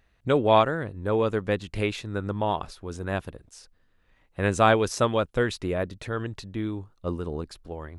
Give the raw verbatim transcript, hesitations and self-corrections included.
No water and no other vegetation than the moss was in evidence, and as I was somewhat thirsty, I determined to do a little exploring.